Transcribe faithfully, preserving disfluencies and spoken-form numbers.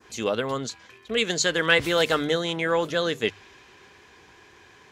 two other ones. Somebody even said there might be like a million-year-old jellyfish.